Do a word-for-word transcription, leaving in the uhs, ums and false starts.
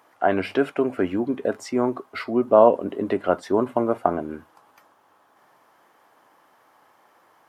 Eine Stiftung für Jugenderziehung, Schulbau und Integration von Gefangenen.